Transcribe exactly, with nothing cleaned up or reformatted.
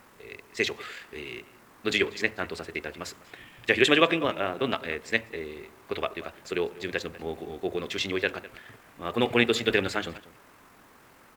えー、聖書、えー、の授業をですね担当させていただきます。じゃあ広島女学院はどんな、えーですねえー、言葉というかそれを自分たちの高校の中心に置いてあるか、まあ、このコリント信徒手紙のさん章の